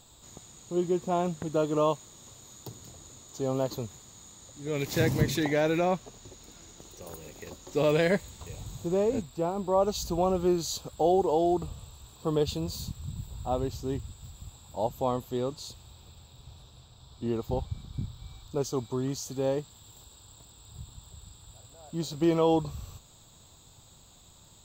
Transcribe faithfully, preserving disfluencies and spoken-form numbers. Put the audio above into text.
We had a good time. We dug it all. See you on the next one. You want to check, make sure you got it all? It's all there, kid. It's all there? Yeah. Today, John brought us to one of his old, old permissions. Obviously, all farm fields. Beautiful. Nice little breeze today. Used to be an old